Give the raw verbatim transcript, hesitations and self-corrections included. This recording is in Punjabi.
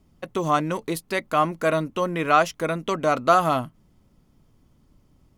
ਮੈਂ ਤੁਹਾਨੂੰ ਇਸ 'ਤੇ ਕੰਮ ਕਰਨ ਤੋਂ ਨਿਰਾਸ਼ ਕਰਨ ਤੋਂ ਡਰਦਾ ਹਾਂ।